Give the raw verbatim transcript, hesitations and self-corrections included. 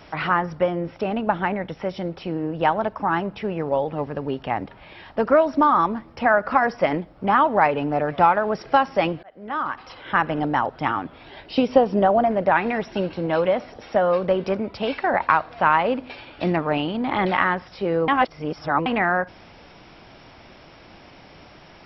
has been standing behind her decision to yell at a crying two-year-old over the weekend. The girl's mom, Tara Carson, now writing that her daughter was fussing but not having a meltdown. She says no one in the diner seemed to notice, so they didn't take her outside in the rain. And as to how to see her diner,